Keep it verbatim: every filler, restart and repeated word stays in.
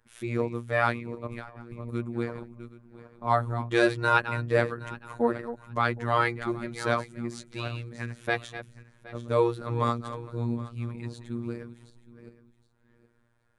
feel the value of goodwill, or who does not endeavor to court it by drawing to himself the esteem and affection of those amongst whom he is to live.